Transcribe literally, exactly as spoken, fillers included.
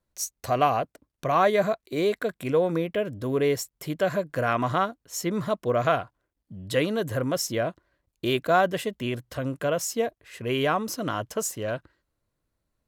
स्थलात् प्रायः एककिलोमीटर् दूरे स्थितः ग्रामः सिंहपुरः जैनधर्मस्य एकादशतीर्थङ्करस्य श्रेयांसनाथस्य